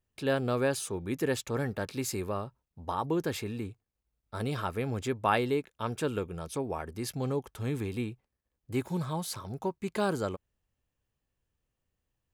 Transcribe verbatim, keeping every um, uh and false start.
त्या नव्या सोबीत रॅस्टोरंटांतली सेवा बाबत आशिल्ली आनी हांवें म्हजे बायलेक आमच्या लग्नाचो वाडदीस मनोवंक थंय व्हेली देखून हांव सामको पिकार जालों.